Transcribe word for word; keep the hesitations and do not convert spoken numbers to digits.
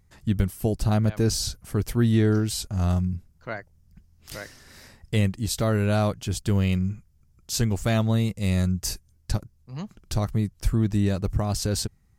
You've been full-time yep. at this for three years. Um, Correct. Correct. And you started out just doing single family, and t- mm-hmm. talk me through the uh, the process.